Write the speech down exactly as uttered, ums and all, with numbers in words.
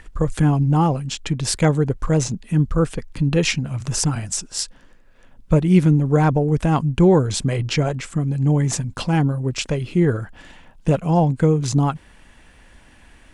profound knowledge to discover the present imperfect condition of the sciences. But even the rabble without doors may judge from the noise and clamor which they hear that all goes not